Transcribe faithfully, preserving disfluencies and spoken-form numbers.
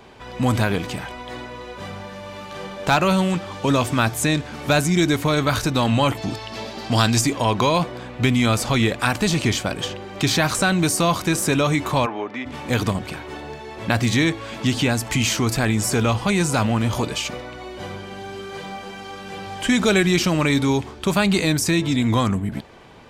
منتقل کرد. طراح اون اولاف مدسن وزیر دفاع وقت دانمارک بود، مهندسی آگاه به نیازهای ارتش کشورش که شخصاً به ساخت سلاحی کاربردی اقدام کرد. نتیجه یکی از پیشروترین سلاح‌های زمان خودش شد. توی گالری شماره دو تفنگ ام سه گیرینگان رو می‌بینید.